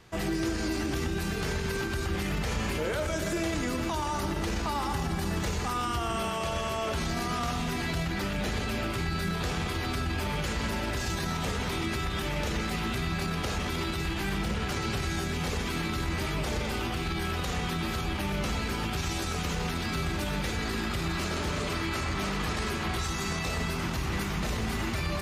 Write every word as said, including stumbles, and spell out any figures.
Everything you are, are, are,